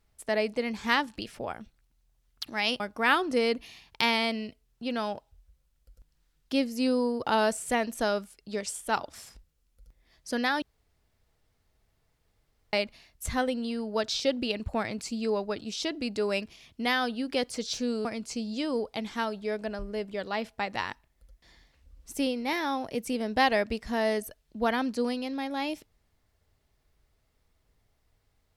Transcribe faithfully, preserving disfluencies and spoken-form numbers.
that I didn't have before, right? More grounded, and, you know, gives you a sense of yourself. So now telling you what should be important to you or what you should be doing, now you get to choose important to you and how you're going to live your life by that. See, now it's even better because what I'm doing in my life